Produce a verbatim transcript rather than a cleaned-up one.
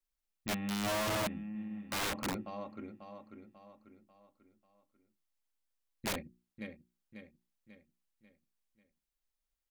음, 아, 그래요? 아, 그래요? 아, 그래요? 아, 그래요? 아, 그래요? 아, 그래요? 네, 네, 네, 네, 네, 네.